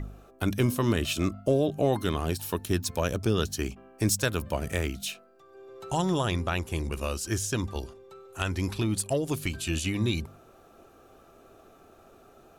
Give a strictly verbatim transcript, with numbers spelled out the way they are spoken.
and information all organized for kids by ability instead of by age. Online banking with us is simple and includes all the features you need.